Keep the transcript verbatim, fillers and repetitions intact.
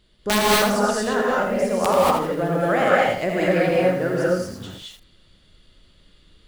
Black must turn up every so often to run a bread every day of nose.